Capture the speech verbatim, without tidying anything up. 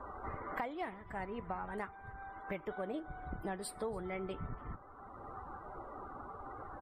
కళ్యాణకారి భావన పెట్టుకొని నడుస్తూ ఉండండి.